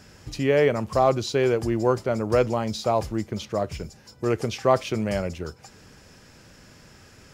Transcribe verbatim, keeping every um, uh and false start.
T A, and I'm proud to say that we worked on the Red Line South reconstruction. We're the construction manager.